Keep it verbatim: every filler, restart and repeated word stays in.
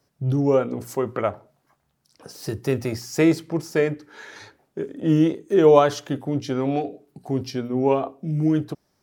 do ano foi para setenta e seis por cento e eu acho que continua, continua muito